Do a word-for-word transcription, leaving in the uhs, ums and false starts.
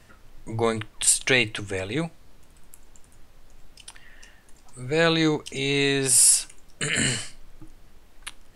going straight to value. Value is